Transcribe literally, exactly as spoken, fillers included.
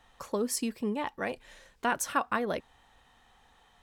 close you can get, right? That's how I like.